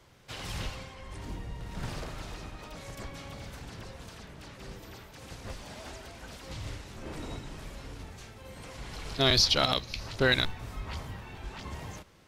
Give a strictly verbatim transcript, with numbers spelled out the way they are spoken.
Nice job. Very nice.